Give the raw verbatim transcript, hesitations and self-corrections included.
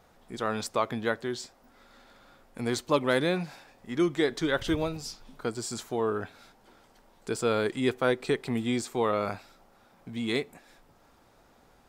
These are in stock injectors, and they just plug right in. You do get two extra ones because this is for this uh, E F I kit can be used for a V eight.